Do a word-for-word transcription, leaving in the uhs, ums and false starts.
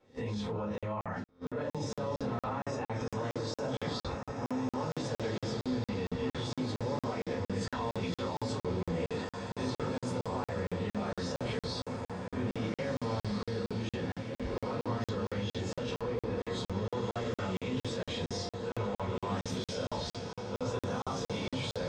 things for what they are. The retinal cells in our eyes act as light receptors. When one receptor is illuminated, it receives more light than when its colleagues are also illuminated. This prevents the fire in nearby receptors. Due to the air-blind clear illusion, the light lines are arranged in such a way that there's more light around the intersections than along the lines themselves. Thus, the dots at the intersections